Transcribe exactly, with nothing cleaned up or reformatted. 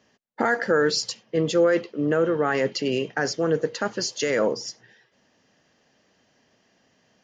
Parkhurst enjoyed notoriety as one of the toughest jails.